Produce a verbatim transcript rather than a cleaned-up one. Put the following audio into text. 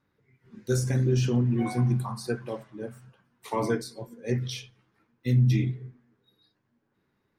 This can be shown using the concept of left cosets of "H" in "G".